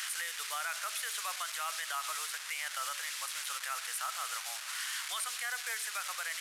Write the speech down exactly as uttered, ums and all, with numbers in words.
दोबारा कब से सुबह पंजाब में दाखिल हो सकते हैं? ताज़ा तरीन मौसमी सूरत हाल के साथ हाजिर हों। मौसम के अरब पेड़ से बाखबर है।